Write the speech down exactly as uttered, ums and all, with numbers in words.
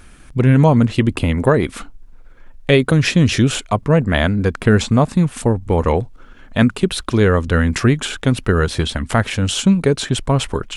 But in a moment he became grave. A conscientious, upright man that cares nothing for Bodo and keeps clear of their intrigues, conspiracies, and factions soon gets his passports.